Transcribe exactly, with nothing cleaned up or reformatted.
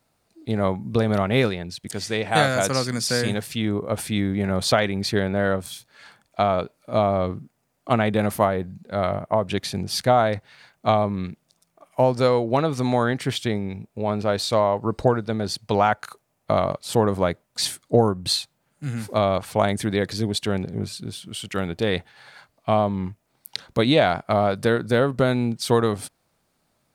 you know, blame it on aliens, because they have yeah, that's had what I was gonna say. seen a few, a few, you know, sightings here and there of uh, uh, unidentified uh, objects in the sky. Um, although one of the more interesting ones I saw reported them as black, uh, sort of like orbs mm-hmm. uh, flying through the air, because it was during the, it was this was during the day. Um, but yeah, uh, there there have been sort of